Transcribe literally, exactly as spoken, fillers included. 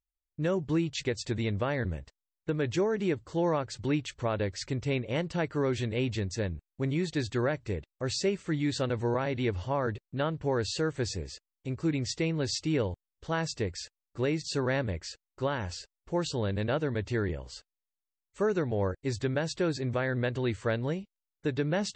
No bleach gets to the environment. The majority of Clorox bleach products contain anti-corrosion agents and, when used as directed, are safe for use on a variety of hard, non-porous surfaces, including stainless steel, plastics, glazed ceramics, glass, porcelain and other materials. Furthermore, is Domestos environmentally friendly? The Domestos